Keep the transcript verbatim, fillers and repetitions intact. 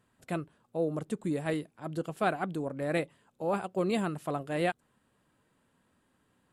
kan oo uu marti ku yahay Cabdiqafaar Cabdi Wardheere oo ah aqoonyahan falanqeeya